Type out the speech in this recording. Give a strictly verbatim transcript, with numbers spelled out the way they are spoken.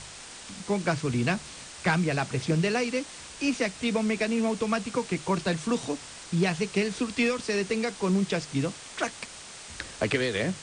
con gasolina. Cambia la presión del aire y se activa un mecanismo automático que corta el flujo y hace que el surtidor se detenga con un chasquido. ¡Clac! Hay que ver, ¿eh?